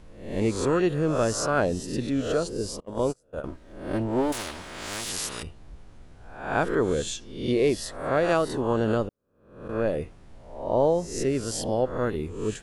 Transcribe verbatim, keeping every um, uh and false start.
and exhorted him by signs to do justice amongst them, and rule them righteously. After which the apes cried out to one another, away, all save a small party which